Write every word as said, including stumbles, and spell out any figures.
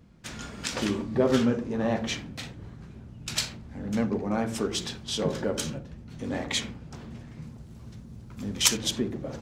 to government in action. I remember when I first saw government in action. Maybe I should speak about it.